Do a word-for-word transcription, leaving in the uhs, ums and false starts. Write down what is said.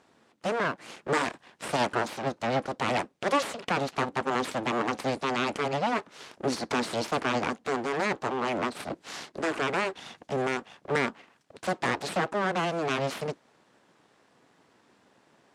でも、まあ、成功するということはよっぽどしっかりした男の人でもがついてない限りは難しい世界だったんだなと思います。だから、今、まあ、ちょっと私は高齢になりすぎ